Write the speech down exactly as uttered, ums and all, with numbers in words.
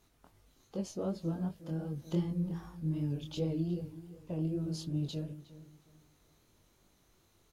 This was one of the then Mayor Jerry Pelleo's major